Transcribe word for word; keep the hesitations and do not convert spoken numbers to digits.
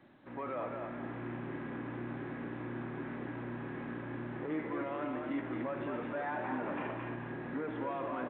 What up? Apron on to keep as much of the fat and the gristle off my